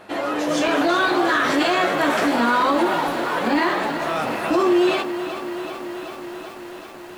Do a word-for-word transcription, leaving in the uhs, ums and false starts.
Chegando na reta final, né? Domingo.